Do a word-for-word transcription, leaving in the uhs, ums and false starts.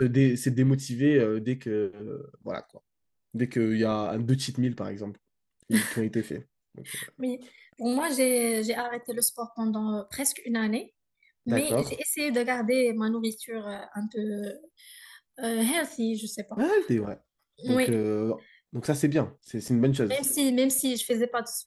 dé- c'est démotivé euh, dès que, euh, voilà, quoi. Dès qu'il y a un deux cheat meals, par exemple, qui qui ont été faits. Donc, euh, Oui, pour moi, j'ai j'ai arrêté le sport pendant euh, presque une année, mais j'ai d'accord. essayé de garder ma nourriture euh, un peu euh, healthy, je sais pas. Ah, t'es ouais. Donc, Oui, euh, donc ça, c'est bien. C'est c'est une bonne chose. même si même si je faisais pas de